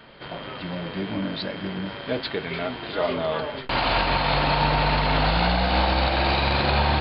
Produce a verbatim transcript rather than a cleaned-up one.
Do you want a big one, or is that good enough? That's good enough, because I'll know.